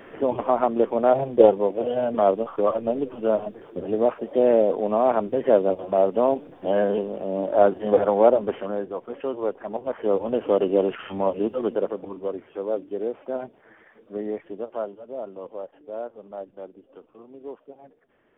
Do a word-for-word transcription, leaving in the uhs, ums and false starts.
که اونها حمله کنن در واقع مردم خیال نمی‌کنن، ولی وقتی که اونها حمله کردن مردم از این ور اون ور هم بهشون اضافه شد و تمام خیابان کارگر شمالی رو به طرف بولوار کشاورز گرفتن و یک صدا فریاد الله اکبر و مرگ بر دیکتاتور میگفتن